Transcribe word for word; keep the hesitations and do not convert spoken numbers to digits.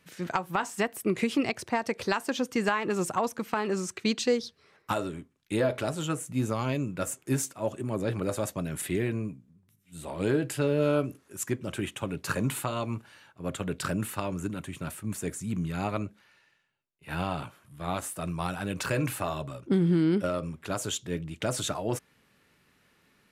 Auf was setzt ein Küchenexperte? Klassisches Design? Ist es ausgefallen? Ist es quietschig? Also eher klassisches Design. Das ist auch immer, sag ich mal, das, was man empfehlen sollte. Es gibt natürlich tolle Trendfarben, aber tolle Trendfarben sind natürlich nach fünf, sechs, sieben Jahren, ja, war es dann mal eine Trendfarbe. Mhm. Ähm, klassisch, der, die klassische Aus